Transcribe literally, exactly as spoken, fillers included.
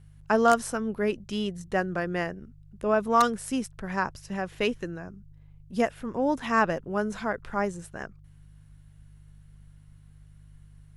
I love some great deeds done by men, though I've long ceased perhaps to have faith in them, yet from old habit one's heart prizes them.